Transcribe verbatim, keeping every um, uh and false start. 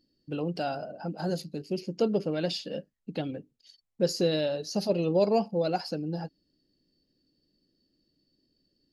لو انت هدفك الفلوس في الطب فبلاش تكمل. بس السفر اللي بره هو الاحسن من انها